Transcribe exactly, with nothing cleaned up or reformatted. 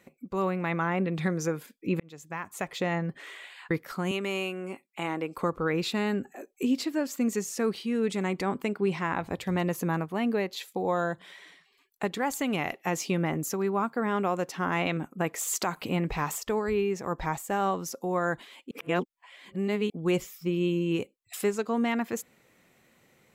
blowing my mind in terms of even just that section. Reclaiming and incorporation. Each of those things is so huge. And I don't think we have a tremendous amount of language for addressing it as humans. So we walk around all the time like stuck in past stories or past selves or with the physical manifestation